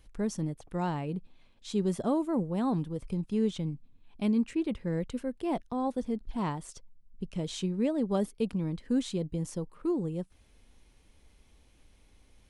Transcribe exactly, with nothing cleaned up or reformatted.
person its bride, she was overwhelmed with confusion, and entreated her to forget all that had passed, because she really was ignorant who she had been so cruelly afflicted.